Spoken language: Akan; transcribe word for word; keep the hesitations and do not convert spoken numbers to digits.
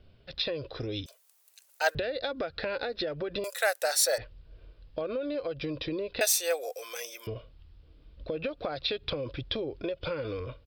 ɛkyɛn kuro yi. Adai Abakan agye abodin krataa sɛ ɔno ne ɔdwontoni kɛseɛ wɔ ɔman yi mu. Kwadwo Kwakye tɔn pito ne paano.